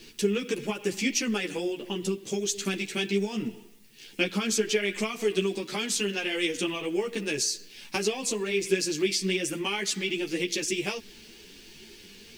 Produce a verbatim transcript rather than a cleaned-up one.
to look at what the future might hold until post twenty twenty-one. Now, Councillor Jerry Crawford, the local councillor in that area, has done a lot of work in this, has also raised this as recently as the March meeting of the H S E Health.